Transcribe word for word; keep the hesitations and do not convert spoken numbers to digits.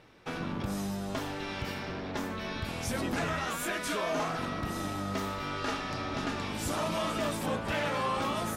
Siempre lo has hecho. Somos los foteros.